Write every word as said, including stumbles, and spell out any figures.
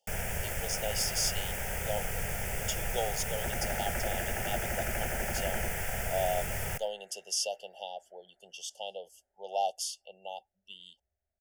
it was nice to see, you know, two goals going into halftime and having that comfort zone um, going into the second half where you can just kind of relax and not be